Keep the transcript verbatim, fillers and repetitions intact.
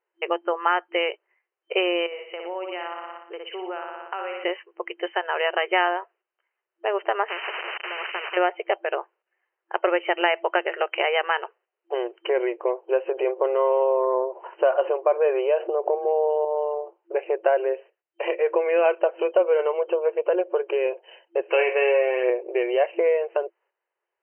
Luego tomate, eh, cebolla, lechuga, a veces un poquito de zanahoria rallada. Me gusta más como bastante básica, pero aprovechar la época que es lo que hay a mano. Mm, qué rico. Ya hace tiempo no... O sea, hace un par de días no como vegetales. He comido harta fruta, pero no muchos vegetales porque estoy de, de viaje en Santiago.